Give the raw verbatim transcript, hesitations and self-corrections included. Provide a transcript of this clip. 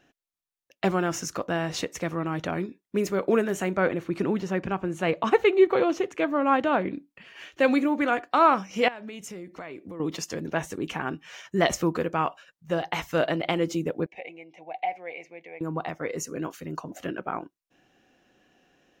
everyone else has got their shit together and I don't. It means we're all in the same boat. And if we can all just open up and say, I think you've got your shit together and I don't, then we can all be like, oh, yeah, me too. Great. We're all just doing the best that we can. Let's feel good about the effort and energy that we're putting into whatever it is we're doing and whatever it is that we're not feeling confident about.